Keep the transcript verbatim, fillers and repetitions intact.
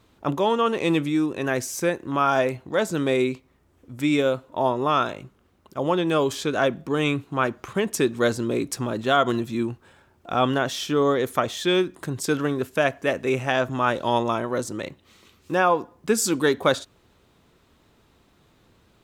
I'm going on an interview and I sent my resume via online. I want to know, should I bring my printed resume to my job interview? I'm not sure if I should, considering the fact that they have my online resume. Now, this is a great question.